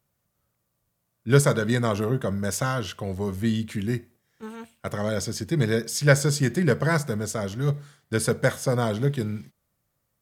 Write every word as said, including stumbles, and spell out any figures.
Là, ça devient dangereux comme message qu'on va véhiculer mm-hmm. à travers la société. Mais le, si la société le prend, ce message-là, de ce personnage-là qui a une,